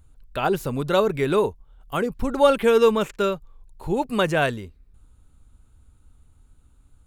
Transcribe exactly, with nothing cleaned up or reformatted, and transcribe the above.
काल समुद्रावर गेलो आणि फुटबॉल खेळलो मस्त. खूप मजा आली.